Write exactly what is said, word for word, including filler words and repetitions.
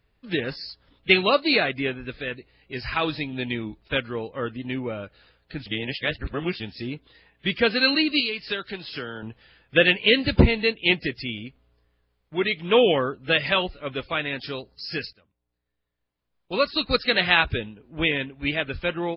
this. They love the idea that the Fed is housing the new federal or the new uh, agency because it alleviates their concern that an independent entity would ignore the health of the financial system. Well, let's look what's going to happen when we have the Federal